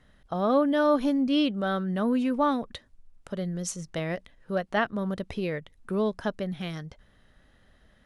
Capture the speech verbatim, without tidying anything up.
"Oh, no, hindeed, mum, no you won't," put in Missus Barrett, who at that moment appeared, gruel cup in hand.